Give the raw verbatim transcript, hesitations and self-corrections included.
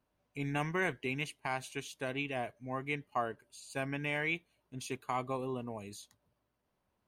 A number of Danish pastors studied at Morgan Park Seminary in Chicago, Illinois.